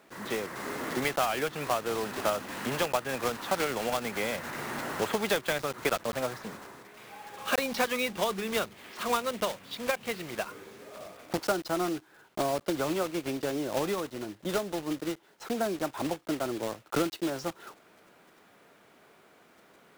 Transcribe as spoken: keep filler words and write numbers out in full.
이제 이미 다 알려진 바대로 이제 다 인정받는 그런 차를 넘어가는 게 뭐 소비자 입장에서는 그게 낫다고 생각했습니다. 할인 차종이 더 늘면 상황은 더 심각해집니다. 국산차는 어, 어떤 영역이 굉장히 어려워지는 이런 부분들이 상당히 그냥 반복된다는 거, 그런 측면에서